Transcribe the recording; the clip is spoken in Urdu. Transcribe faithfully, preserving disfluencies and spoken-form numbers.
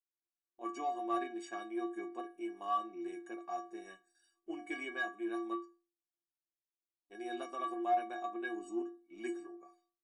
اور جو ہماری نشانیوں کے اوپر ایمان لے کر آتے ہیں ان کے لیے میں اپنی رحمت، یعنی اللہ تعالیٰ فرما رہا ہے میں اپنے حضور لکھ لوں گا،